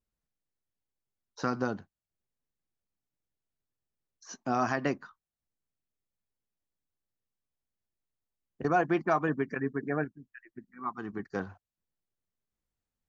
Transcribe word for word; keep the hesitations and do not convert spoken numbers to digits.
Sir दर्द। Headache. एक बार repeat कर, रिपीट कर, रिपीट कर, रिपीट कर, रिपीट कर, वापस रिपीट कर।